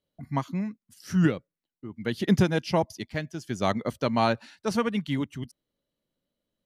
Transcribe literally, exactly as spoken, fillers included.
machen für irgendwelche Internetshops. Ihr kennt es, wir sagen öfter mal, dass wir bei den Geotunes